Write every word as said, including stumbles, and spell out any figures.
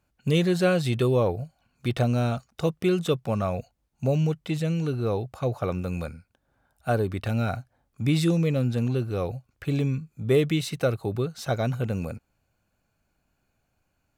नैरोजा जिद' आव, बिथाङा थोप्पील जोप्पनआव मम्मुट्टीजों लोगोआव फाव खालामदोंमोन आरो बिथाङा बिजू मेननजों लोगोआव फिल्म बेबी सिटारखौबो सागान होदोंमोन।